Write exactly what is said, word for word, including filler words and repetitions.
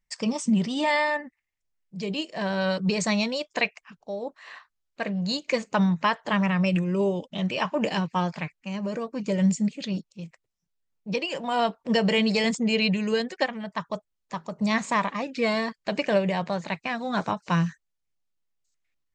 Terus kayaknya sendirian. Jadi, eee, biasanya nih trik aku, pergi ke tempat rame-rame dulu, nanti aku udah hafal track-nya, baru aku jalan sendiri, gitu. Jadi me nggak berani jalan sendiri duluan tuh karena takut takut nyasar aja, tapi kalau udah hafal track-nya aku nggak papa.